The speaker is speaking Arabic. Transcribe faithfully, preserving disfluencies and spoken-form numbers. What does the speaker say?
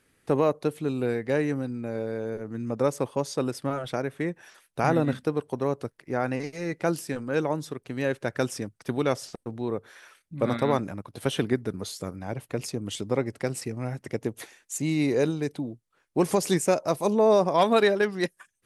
انت بقى الطفل اللي جاي من آه، من المدرسة الخاصة اللي اسمها مش عارف ايه، تعالى مم. نختبر قدراتك. يعني ايه كالسيوم؟ ايه العنصر الكيميائي بتاع كالسيوم؟ اكتبوا لي على السبورة. فانا طبعا مم. انا كنت فاشل جدا، بس انا عارف كالسيوم مش لدرجة كالسيوم. انا رحت كاتب سي ال اتنين، والفصل يسقف الله عمر يا ليبيا.